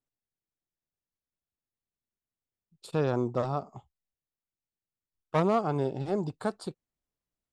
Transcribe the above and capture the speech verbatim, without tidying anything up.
Şey yani daha bana hani hem dikkat